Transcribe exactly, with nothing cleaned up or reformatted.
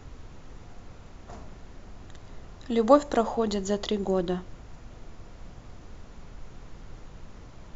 любовь проходит за три года